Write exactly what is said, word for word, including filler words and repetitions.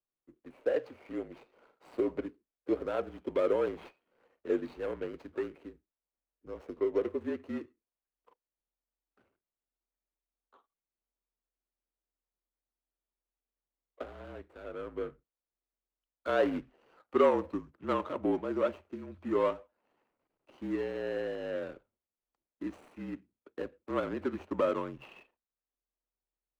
sete filmes sobre tornado de tubarões, eles realmente têm que... Nossa, agora que eu vi aqui... Ai, caramba. Aí, pronto. Não, acabou. Mas eu acho que tem um pior, que é esse é Planeta dos Tubarões.